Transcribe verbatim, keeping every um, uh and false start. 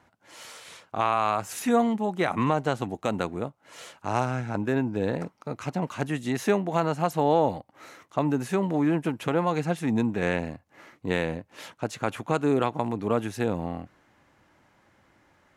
아, 수영복이 안 맞아서 못 간다고요? 아, 안 되는데. 가장 가주지. 수영복 하나 사서 가면 되는데 수영복 요즘 좀 저렴하게 살 수 있는데. 예. 같이 가, 조카들하고 한번 놀아주세요.